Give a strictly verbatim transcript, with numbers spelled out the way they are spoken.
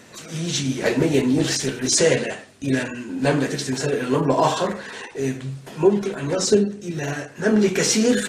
يجي علميا يرسل رسالة إلى نملة ترسل رسالة إلى نملة آخر، ممكن أن يصل إلى نمل كثير